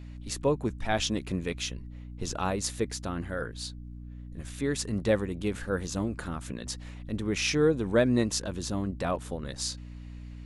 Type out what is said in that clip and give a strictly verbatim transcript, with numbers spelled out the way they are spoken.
He spoke with passionate conviction, his eyes fixed on hers, in a fierce endeavor to give her his own confidence and to assure the remnants of his own doubtfulness.